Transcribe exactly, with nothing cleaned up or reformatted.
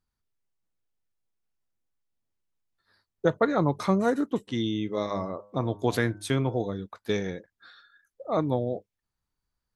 やっぱりあの考えるときは、あの午前中の方が良くて、あの、